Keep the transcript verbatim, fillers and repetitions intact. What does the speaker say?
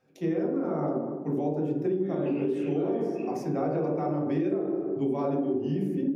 pequena, por volta de trinta mil pessoas. A cidade está na beira do Vale do Rift.